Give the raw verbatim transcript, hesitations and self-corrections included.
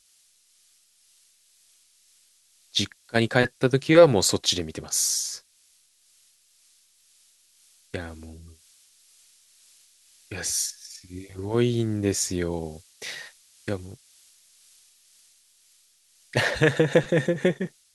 実家に帰った時はもうそっちで見てます。いや、もう、いや、すごいんですよ。いや、もう